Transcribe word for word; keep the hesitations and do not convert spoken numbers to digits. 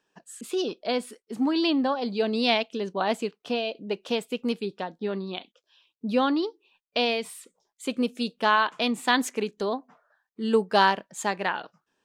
Sí, es, es muy lindo el Yoni Egg. Les voy a decir qué, de qué significa Yoni Egg. Yoni es, significa en sánscrito lugar sagrado.